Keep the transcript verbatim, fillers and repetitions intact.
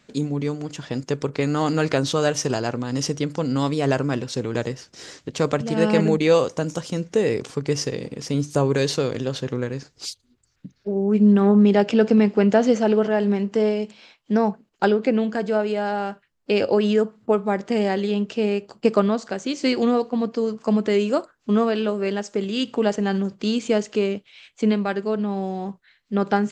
y murió mucha gente porque no, no alcanzó a darse la alarma. En ese tiempo no había alarma en los celulares. De hecho, a partir de que Claro. murió tanta gente fue que se, se instauró eso en los celulares. Uy, no, mira que lo que me cuentas es algo realmente, no, algo que nunca yo había eh, oído por parte de alguien que, que conozca, ¿sí? Sí, uno, como tú, como te digo, uno ve- lo ve en las películas, en las noticias, que sin embargo no, no tan